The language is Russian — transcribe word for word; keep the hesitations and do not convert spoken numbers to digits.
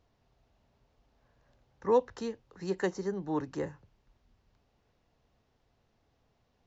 пробки в екатеринбурге